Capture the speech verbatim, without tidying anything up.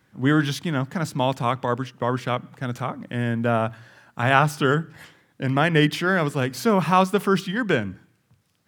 We were just, you know, kind of small talk, barber, barbershop kind of talk. And uh, I asked her, in my nature, I was like, so how's the first year been?